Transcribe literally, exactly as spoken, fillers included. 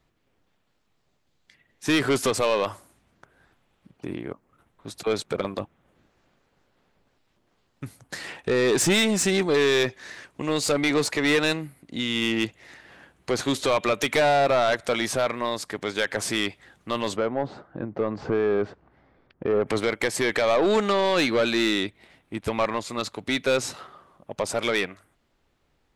Sí, justo sábado. Digo, justo esperando. Eh, sí, sí, eh, unos amigos que vienen y pues justo a platicar, a actualizarnos, que pues ya casi no nos vemos. Entonces, eh, pues ver qué ha sido de cada uno, igual y, y tomarnos unas copitas, a pasarla bien.